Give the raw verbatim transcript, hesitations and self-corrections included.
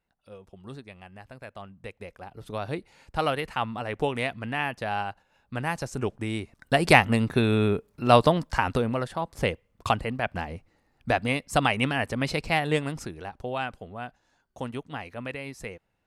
เออผมรู้สึกอย่างนั้นนะตั้งแต่ตอนเด็กๆแล้วรู้สึกว่าเฮ้ยถ้าเราได้ทำอะไรพวกนี้มันน่าจะมันน่าจะสนุกดีและอีกอย่างนึงคือเราต้องถามตัวเองว่าเราชอบเสพคอนเทนต์แบบไหนแบบนี้สมัยนี้มันอาจจะไม่ใช่แค่เรื่องหนังสือละเพราะว่าผมว่าคนยุคใหม่ก็ไม่ได้เสพ